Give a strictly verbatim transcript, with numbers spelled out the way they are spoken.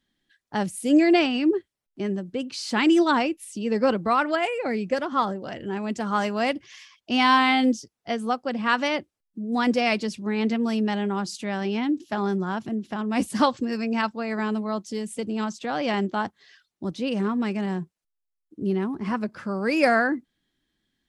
of seeing your name in the big shiny lights. You either go to Broadway or you go to Hollywood. And I went to Hollywood. And as luck would have it, one day I just randomly met an Australian, fell in love, and found myself moving halfway around the world to Sydney, Australia, and thought, well, gee, how am I going to, you know, have a career